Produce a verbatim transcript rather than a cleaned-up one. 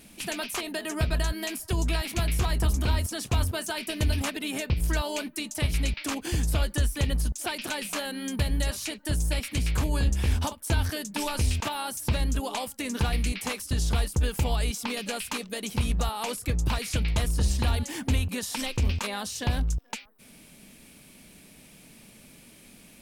Schnell mal zehn Bälle Rapper, dann nennst du gleich mal zweitausenddreizehn. Spaß beiseite, nimm dann Hippie Hip Flow und die Technik. Du solltest lernen zu Zeitreisen, denn der Shit ist echt nicht cool. Hauptsache du hast Spaß, wenn du auf den Reim die Texte schreibst. Bevor ich mir das geb, werd ich lieber ausgepeitscht und esse Schleim. Mege Schneckenersche.